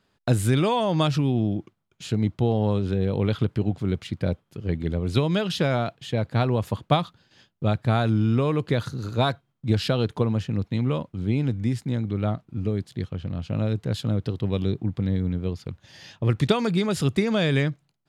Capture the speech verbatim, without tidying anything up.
אז זה לא משהו שמפה זה הולך לפירוק ולפשיטת רגל, אבל זה אומר שה, שהקהל הוא הפכפך, והקהל לא לוקח רק ישר את כל מה שנותנים לו, והנה דיסני הגדולה לא הצליחה השנה, השנה הייתה שנה יותר טובה לאולפני יוניברסל. אבל פתאום מגיעים הסרטים האלה,